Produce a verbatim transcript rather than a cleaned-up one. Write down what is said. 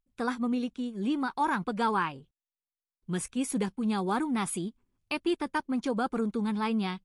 telah memiliki lima orang pegawai. Meski sudah punya warung nasi, Epi tetap mencoba peruntungan lainnya